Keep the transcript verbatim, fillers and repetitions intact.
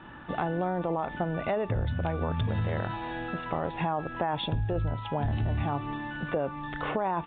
I learned a lot from the editors that I worked with there as far as how the fashion business went and how the craft